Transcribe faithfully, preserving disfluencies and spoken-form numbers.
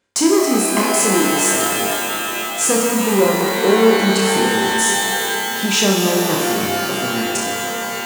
Timothy's excellently said, setting the realm of all interference, he shall know nothing of the matter.